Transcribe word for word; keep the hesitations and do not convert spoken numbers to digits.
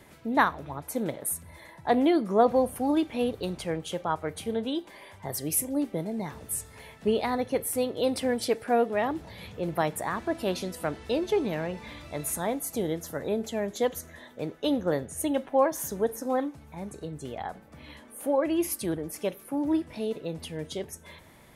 not want to miss. A new global fully paid internship opportunity has recently been announced. The Aniket Singh Internship Program invites applications from engineering and science students for internships in England, Singapore, Switzerland, and India. forty students get fully paid internships